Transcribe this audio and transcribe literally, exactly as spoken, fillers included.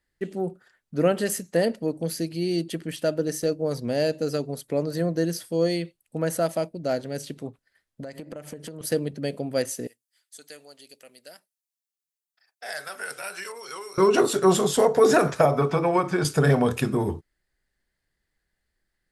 Tipo, durante esse tempo eu consegui, tipo, estabelecer algumas metas, alguns planos, e um deles foi começar a faculdade, mas, tipo, daqui pra frente eu não sei muito bem como vai ser. Você tem alguma dica pra me dar? É, na verdade, eu, eu, eu já sou- eu sou, sou aposentado, eu estou no outro extremo aqui do,